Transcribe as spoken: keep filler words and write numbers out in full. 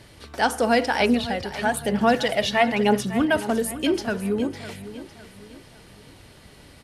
dass du heute eingeschaltet hast, denn heute erscheint ein ganz wundervolles Interview